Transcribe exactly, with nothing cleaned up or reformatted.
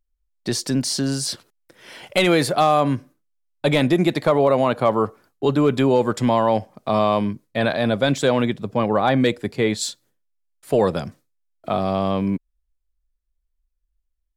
distances. Anyways, um, again, didn't get to cover what I want to cover. We'll do a do-over tomorrow, um, and and eventually I want to get to the point where I make the case for them. Um,